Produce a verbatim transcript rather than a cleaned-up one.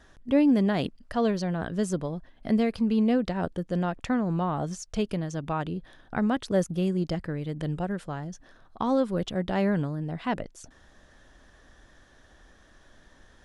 During the night, colors are not visible, and there can be no doubt that the nocturnal moths, taken as a body, are much less gaily decorated than butterflies, all of which are diurnal in their habits.